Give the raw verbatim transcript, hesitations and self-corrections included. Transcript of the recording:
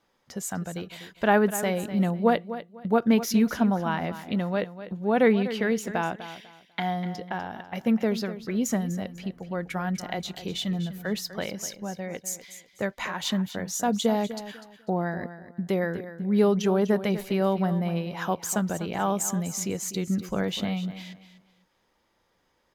to somebody. But I would say, you know, what what makes you come alive? You know, what what are you curious about? And uh, I think there's a reason that people were drawn to education in the first place, whether it's their passion for a subject or their real joy that they feel when they help somebody else and they see a student flourishing.